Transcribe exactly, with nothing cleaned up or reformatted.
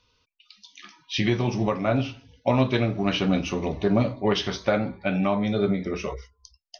Si ve dels governants, o no tenen coneixement sobre el tema o és que estan en nòmina de Microsoft.